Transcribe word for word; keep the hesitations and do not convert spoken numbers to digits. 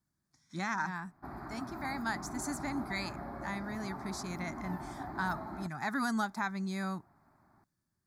Yeah. yeah. Thank you very much. This has been great. I really appreciate it. And, uh, you know, everyone loved having you.